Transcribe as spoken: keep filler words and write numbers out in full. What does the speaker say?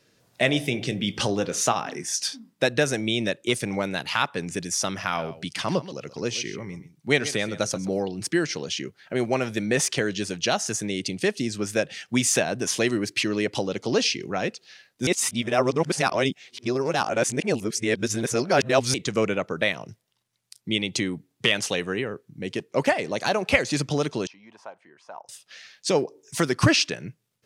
anything can be politicized. That doesn't mean that if and when that happens, it has somehow become a political issue. I mean, we understand that that's a moral and spiritual issue. I mean, one of the miscarriages of justice in the eighteen fifties was that we said that slavery was purely a political issue, right? To vote it up or down, meaning to ban slavery or make it okay. Like, I don't care. It's just a political issue. You decide for yourself. So for the Christian,